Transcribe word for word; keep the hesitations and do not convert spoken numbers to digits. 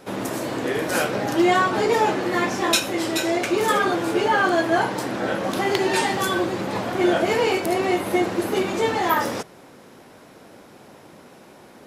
Rüyamda gördüm akşam seni de. Bir ağladım, bir ağladım. Hani dedim ben ağladım. Evet, evet, evet. Sevince merak.